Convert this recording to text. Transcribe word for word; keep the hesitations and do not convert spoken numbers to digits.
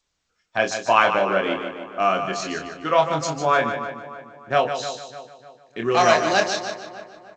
has five already uh, this year. Good offensive line. It helps. It really All right, helps. Let's